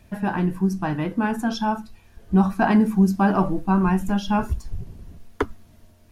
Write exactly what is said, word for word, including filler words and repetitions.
für eine Fußball-Weltmeisterschaft noch für eine Fußball-Europameisterschaft.